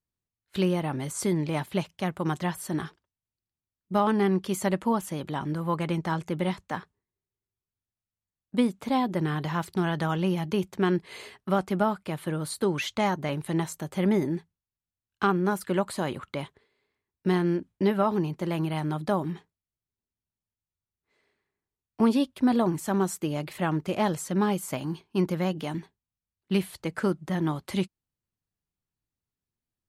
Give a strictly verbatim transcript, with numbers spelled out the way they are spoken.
Flera med synliga fläckar på madrasserna. Barnen kissade på sig ibland och vågade inte alltid berätta. Biträderna hade haft några dagar ledigt men var tillbaka för att storstäda inför nästa termin. Anna skulle också ha gjort det, men nu var hon inte längre en av dem. Hon gick med långsamma steg fram till Else-Majs säng, in till väggen. Lyfte kudden och tryckte.